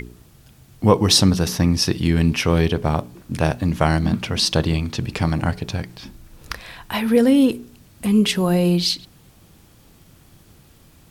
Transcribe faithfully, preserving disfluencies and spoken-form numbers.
what were some of the things that you enjoyed about that environment or studying to become an architect? I really enjoyed